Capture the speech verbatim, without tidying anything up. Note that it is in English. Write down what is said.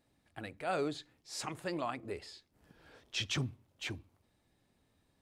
And it goes something like this. Ch-chum, chum.